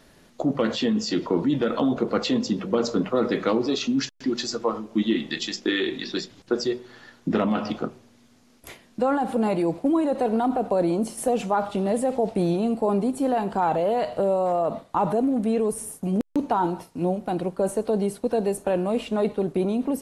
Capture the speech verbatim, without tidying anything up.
cu pacienții COVID, dar au încă pacienți intubați pentru alte cauze și nu știu ce să facă cu ei. Deci este, este o situație dramatică. Domnule Funeriu, cum îi determinăm pe părinți să-și vaccineze copiii în condițiile în care uh, avem un virus mutant, nu? Pentru că se tot discută despre noi și noi tulpini, inclusiv